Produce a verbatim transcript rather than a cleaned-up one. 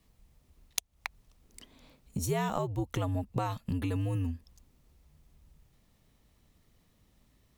Jia obuk lamukba nglemunu.